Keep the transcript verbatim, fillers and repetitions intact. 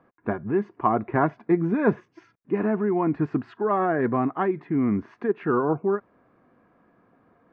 that this podcast exists. Get everyone to subscribe on iTunes, Stitcher, or wherever.